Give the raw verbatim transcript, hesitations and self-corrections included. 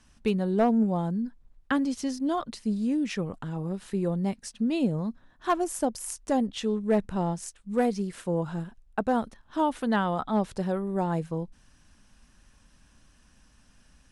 been a long one, and it is not the usual hour for your next meal, have a substantial repast ready for her about half an hour after her arrival.